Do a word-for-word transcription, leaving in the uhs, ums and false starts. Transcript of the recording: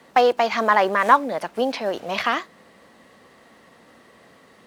ไปไปทำอะไรมานอกเหนือจากวิ่งเทรลอีกไหมคะ